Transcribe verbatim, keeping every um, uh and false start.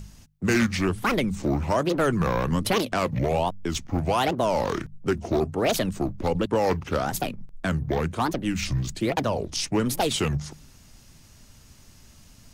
Major funding for Harvey Birdman Attorney at Law is provided by the Corporation for Public Broadcasting and by contributions to Adult Swim Station.